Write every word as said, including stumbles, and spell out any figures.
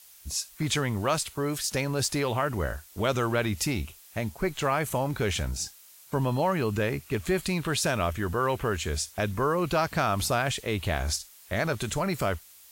featuring rust-proof stainless steel hardware, weather-ready teak, and quick-dry foam cushions. For Memorial Day, get fifteen percent off your Burrow purchase at burrow dot com slash A cast and up to twenty-five